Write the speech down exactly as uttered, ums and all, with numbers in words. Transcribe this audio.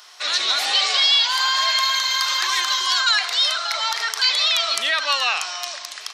Не было!